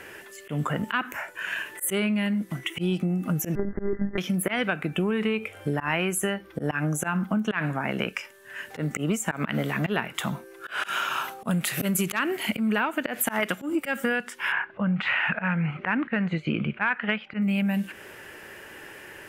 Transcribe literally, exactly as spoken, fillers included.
Sie dunkeln ab, singen und wiegen und sind selber geduldig, leise, langsam und langweilig. Denn Babys haben eine lange Leitung. Und wenn sie dann im Laufe der Zeit ruhiger wird, und ähm, dann können Sie sie in die Waagerechte nehmen.